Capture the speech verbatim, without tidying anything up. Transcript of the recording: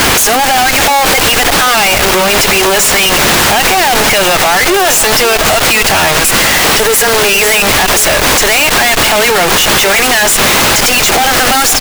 So when I get home, and even I am going to be listening again, because I've already listened to it a few times, to this amazing episode. Today, I have Kelly Roach joining us to teach one of the most